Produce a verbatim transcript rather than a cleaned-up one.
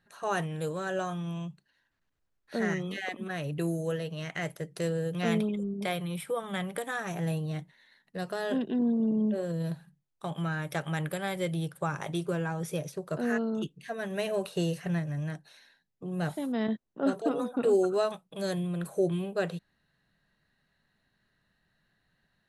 ผ่อนหรือว่าลองเหางานออใหม่ดูอะไรเงี้ยอาจจะเจออืงานที่ถูกใจมในช่วงนั้นก็ได้อะไรเงี้ยแล้วก็อืมอืเออมออกมาจากมันก็น่าจะดีกว่าดีกว่าเราเสียสุขเอภาพจิตอถ้ามันไม่โอเคขนาดนั้นน่ะแบบใช่ไหมเอเราก็ต้องดูอว่าเงินมันคุ้มกว่าที่